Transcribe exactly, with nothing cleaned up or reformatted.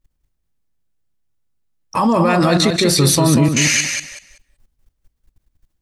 Ama ben açıkçası son üç